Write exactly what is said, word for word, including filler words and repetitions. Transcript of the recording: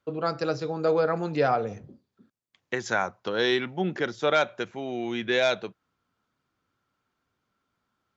durante la seconda guerra mondiale. Esatto, e il bunker Sorat fu ideato